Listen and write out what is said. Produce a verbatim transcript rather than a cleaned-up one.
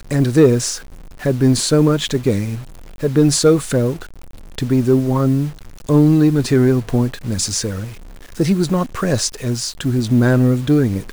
And this had been so much to gain, had been so felt to be the one only material point necessary, that he was not pressed as to his manner of doing it,